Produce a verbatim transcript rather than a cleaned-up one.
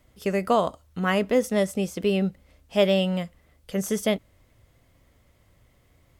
particular goal. My business needs to be hitting consistent